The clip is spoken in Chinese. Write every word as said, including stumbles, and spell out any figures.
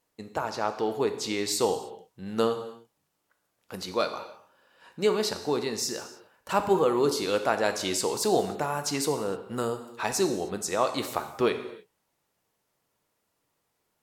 大家都会接受呢？很奇怪吧？你有没有想过一件事啊？它不合逻辑而大家接受，是我们大家接受了呢，还是我们只要一反对，